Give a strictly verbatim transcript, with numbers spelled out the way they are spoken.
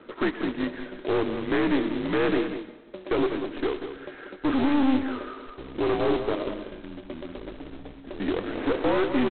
Freaks and Geeks on many, many television shows. But really, what I'm all about, the R E